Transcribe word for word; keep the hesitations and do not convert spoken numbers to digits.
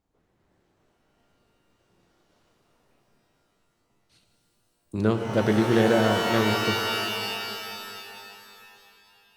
No, la película era, me gustó.